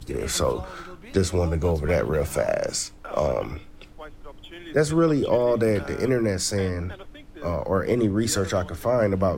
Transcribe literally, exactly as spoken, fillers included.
Yeah, so just wanted to go over that real fast. Um, that's really all that the internet's saying, uh, or any research I could find about